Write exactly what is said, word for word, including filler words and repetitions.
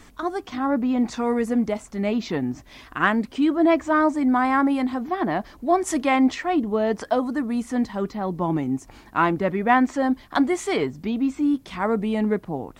other Caribbean tourism destinations, and Cuban exiles in Miami and Havana once again trade words over the recent hotel bombings. I'm Debbie Ransom, and this is B B C Caribbean Report.